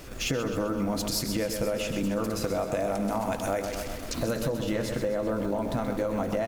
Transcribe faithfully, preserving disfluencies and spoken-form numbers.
Sheriff Burton wants to suggest that I should be nervous about that. I'm not. I, as I told you yesterday, I learned a long time ago, my dad